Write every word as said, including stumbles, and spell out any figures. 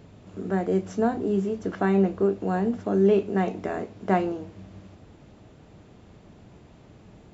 but it's not easy to find a good one for late night di- dining.